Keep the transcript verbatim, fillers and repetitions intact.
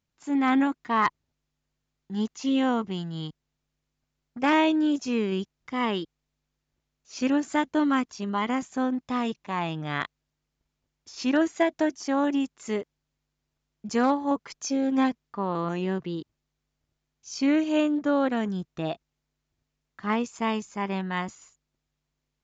しがつなのか日曜日にだいにじゅういっかい城里町マラソン大会が城里町立城北中学校及び周辺道路にて開催されます。